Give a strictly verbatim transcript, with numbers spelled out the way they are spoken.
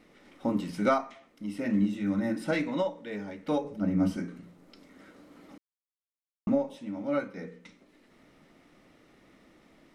本日がにせんにじゅうよねん最後の礼拝となります。も主に守られて